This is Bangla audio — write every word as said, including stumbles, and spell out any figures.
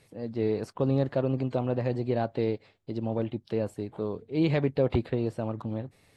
এই যে স্ক্রলিং এর কারণে কিন্তু আমরা দেখা যায় কি রাতে এই যে মোবাইল টিপতে আছি, তো এই হ্যাবিটটাও ঠিক হয়ে গেছে আমার ঘুমের।